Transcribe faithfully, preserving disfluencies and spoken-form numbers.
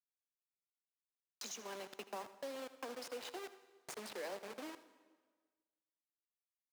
Did you want to kick off the conversation since you're elevating?